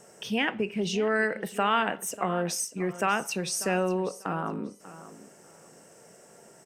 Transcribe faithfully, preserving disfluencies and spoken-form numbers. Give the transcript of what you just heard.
can't because your thoughts are your thoughts are so um,